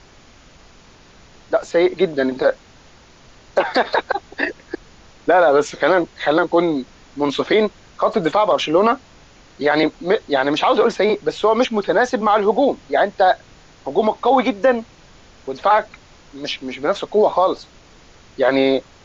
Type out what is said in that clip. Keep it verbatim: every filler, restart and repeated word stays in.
لا سيء جدا انت. لا لا بس خلينا خلينا نكون منصفين. خط الدفاع برشلونه يعني م... يعني مش عاوز اقول سيء، بس هو مش متناسب مع الهجوم. يعني انت هجومك قوي جدا ودفاعك مش مش بنفس القوه خالص. يعني